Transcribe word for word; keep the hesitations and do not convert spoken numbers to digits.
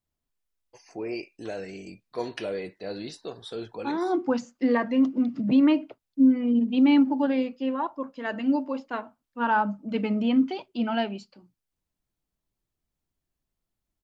fue la de Cónclave. ¿Te has visto? ¿Sabes cuál Ah, es? pues la ten- dime, mm, dime un poco de qué va, porque la tengo puesta para dependiente y no la he visto.